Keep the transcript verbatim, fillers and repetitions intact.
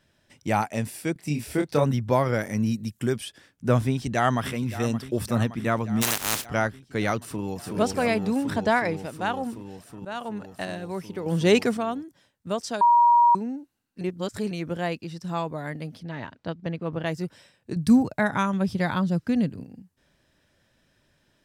Ja, en fuck, die, fuck dan die barren en die, die clubs. Dan vind je daar maar geen vent. Of dan heb je daar wat meer afspraak. Kan jou het verrotten. Wat kan jij doen? Ga daar even. Waarom, waarom uh, word je er onzeker van? Wat zou je doen? Datgene in je bereik, is het haalbaar? En denk je, nou ja, dat ben ik wel bereid te doen. Doe eraan wat je eraan zou kunnen doen.